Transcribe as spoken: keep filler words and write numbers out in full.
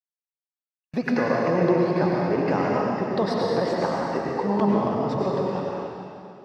Victor è un dominicano americano piuttosto prestante con una buona muscolatura.